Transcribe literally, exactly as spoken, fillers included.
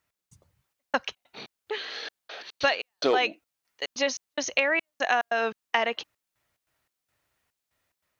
Okay. But yeah, so, like just just areas of etiquette